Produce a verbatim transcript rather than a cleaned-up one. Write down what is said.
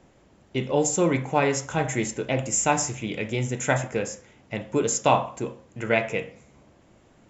It also requires countries to act decisively against the traffickers and put a stop to the racket.